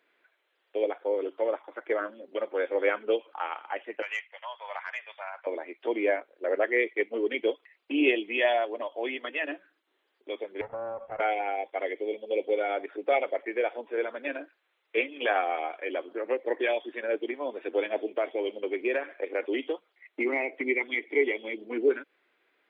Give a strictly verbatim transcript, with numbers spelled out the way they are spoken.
todas las todas las cosas que van, bueno, pues rodeando a, a ese trayecto, ¿no? Todas las anécdotas, todas las historias. La verdad que, que es muy bonito. Y el día, bueno, hoy y mañana lo tendremos para, para que todo el mundo lo pueda disfrutar a partir de las once de la mañana en la, en la propia oficina de turismo, donde se pueden apuntar todo el mundo que quiera, es gratuito, y una actividad muy estrella, muy muy buena,